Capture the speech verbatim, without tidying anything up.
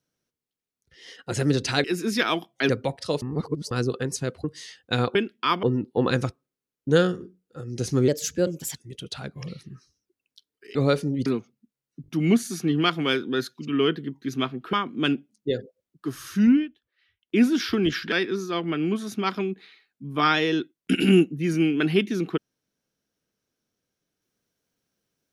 Also es hat mir total... Es ist ja auch... Ein der Bock drauf, mal so ein, zwei Punkte. Äh, bin aber um, um einfach, ne, das mal wieder zu spüren, das hat mir total geholfen. Geholfen, wie... Also, du musst es nicht machen, weil, weil es gute Leute gibt, die es machen können. Man ja. gefühlt ist es schon nicht schlecht, ist es auch, man muss es machen, weil diesen, man hält diesen